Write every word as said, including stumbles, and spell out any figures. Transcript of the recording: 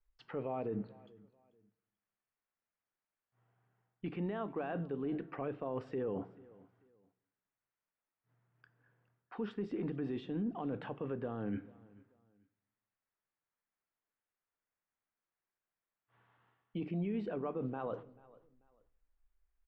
provided. You can now grab the lid profile seal. Push this into position on the top of a dome. You can use a rubber mallet